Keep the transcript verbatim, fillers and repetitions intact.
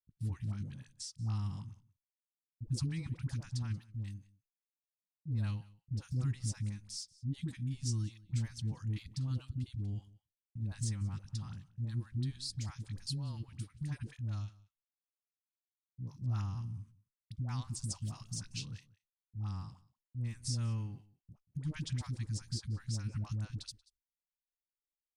forty-five minutes. Um, and so being able to cut that time in, in you know, to thirty seconds, you could easily transport a ton of people in that same amount of time and reduce traffic as well, which would kind of uh, um, balance itself out essentially. Uh, and so convention traffic is like super excited about that. Just